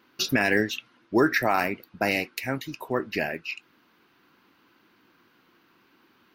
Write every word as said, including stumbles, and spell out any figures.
Most matters were tried by a county court judge.